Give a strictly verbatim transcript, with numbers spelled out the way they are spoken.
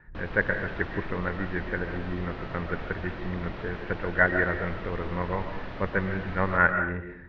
czekać, aż cię wpuszczą na wizję w telewizji, no to tam ze czterdzieści minut się przeczołgali razem z tą rozmową. Potem Żona i